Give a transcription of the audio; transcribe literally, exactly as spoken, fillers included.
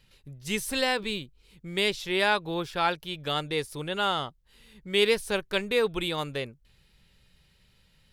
जिसलै बी में श्रेया घोषाल गी गांदे सुनना आं, मेरे सरकंढे उब्बरी औंदे न।